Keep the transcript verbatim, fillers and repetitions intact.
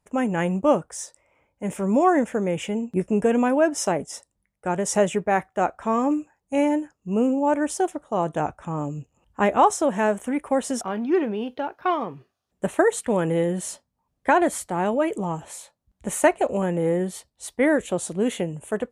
my nine books. And for more information, you can go to my websites, goddess has your back dot com and moonwater silverclaw dot com. I also have three courses on udemy dot com. The first one is Goddess Style Weight Loss. The second one is Spiritual Solution for Depression.